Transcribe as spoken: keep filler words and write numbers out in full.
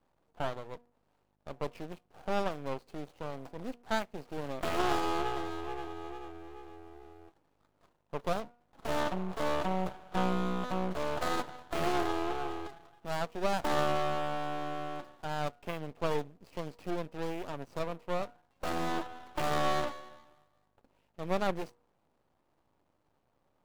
part of it. Uh, but you're just pulling those two strings, and just practice doing it. Okay? Now after that, I came and played strings two and three on the seventh fret. And then I just